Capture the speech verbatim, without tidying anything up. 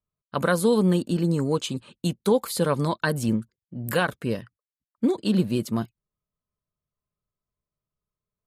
Образованный или не очень, итог все равно один — гарпия. Ну или ведьма.